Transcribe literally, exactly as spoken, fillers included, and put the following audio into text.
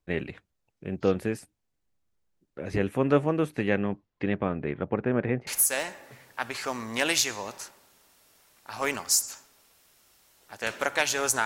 L. Entonces, hacia el fondo de fondo usted ya no tiene para dónde ir. Reporte de emergencia. Chce, abychom měli život a hojnost. A to je pro každého z nás.